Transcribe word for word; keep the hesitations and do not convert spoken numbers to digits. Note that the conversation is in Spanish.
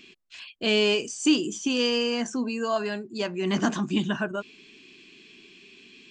Eh, sí, sí he subido avión y avioneta también, la verdad.